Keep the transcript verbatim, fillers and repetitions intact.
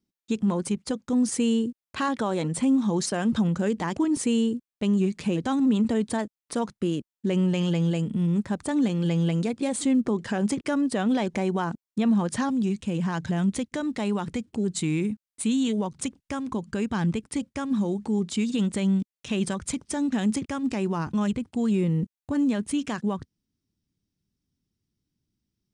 亦冇接觸公司。他個人稱好想同佢打官司，並與其當面對質。作別零零零零五及增零零零一一宣布強積金獎勵計劃，任何參與旗下強積金計劃的僱主，只要獲積金局舉辦的積金好僱主認證，其作戚增強積金計劃外的僱員均有資格獲